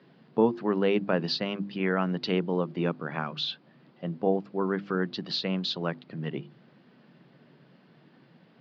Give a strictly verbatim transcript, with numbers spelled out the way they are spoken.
Both were laid by the same peer on the table of the upper house, and both were referred to the same select committee.